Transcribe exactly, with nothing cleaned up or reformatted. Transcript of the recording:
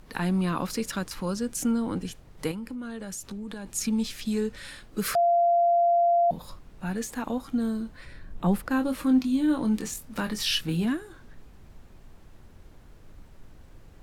einem ja Aufsichtsratsvorsitzende und ich denke mal, dass du da ziemlich viel bef- auch. War das da auch eine Aufgabe von dir und ist, war das schwer?